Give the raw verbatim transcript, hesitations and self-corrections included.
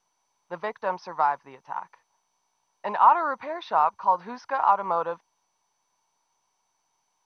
The victim survived the attack. An auto repair shop called Huska Automotive